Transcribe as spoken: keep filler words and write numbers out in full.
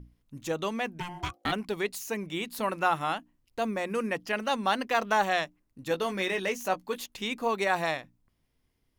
ਜਦੋਂ ਮੈਂ ਦਿਨ ਦੇ ਅੰਤ ਵਿੱਚ ਸੰਗੀਤ ਸੁਣਦਾ ਹਾਂ ਤਾਂ ਮੈਨੂੰ ਨੱਚਣ ਦਾ ਮਨ ਕਰਦਾ ਹੈ ਜਦੋਂ ਮੇਰੇ ਲਈ ਸਭ ਕੁੱਝ ਠੀਕ ਹੋ ਗਿਆ ਹੈ।